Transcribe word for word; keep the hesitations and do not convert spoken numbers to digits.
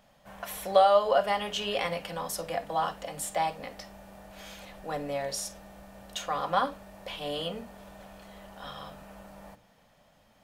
a flow of energy, and it can also get blocked and stagnant. When there's trauma, pain, um,